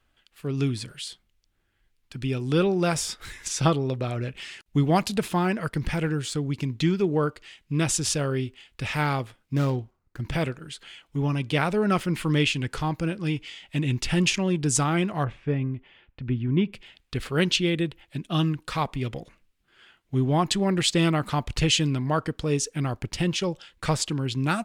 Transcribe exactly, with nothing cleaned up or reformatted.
for losers. To be a little less subtle about it, we want to define our competitors so we can do the work necessary to have no competitors. We want to gather enough information to competently and intentionally design our thing to be unique, differentiated, and uncopyable. We want to understand our competition, the marketplace, and our potential customers, not